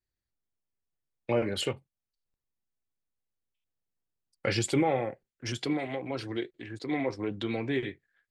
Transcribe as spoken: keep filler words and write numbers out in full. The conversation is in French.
Ouais, bien sûr. Bah, justement, justement, moi, moi, je voulais, justement, moi, je voulais te demander.